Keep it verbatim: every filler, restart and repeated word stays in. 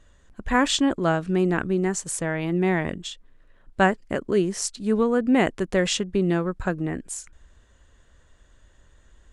A passionate love may not be necessary in marriage, but at least you will admit that there should be no repugnance.